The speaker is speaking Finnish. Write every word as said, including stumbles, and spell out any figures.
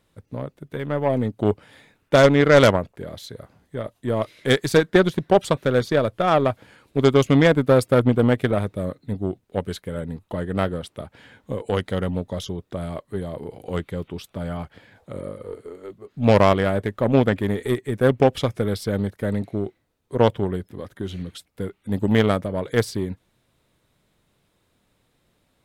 Että no, et ei me vaan niin kuin, tämä on niin relevantti asia. Ja, ja se tietysti popsahtelee siellä täällä, mutta jos me mietitään sitä, että miten mekin lähdetään niin kuin opiskelemaan niin kaiken näköistä oikeudenmukaisuutta ja, ja oikeutusta ja ö, moraalia ja etiikkaa muutenkin, niin ei, ei teillä popsahtele siellä mitkään niin kuin rotuun liittyvät kysymykset niin kuin millään tavalla esiin.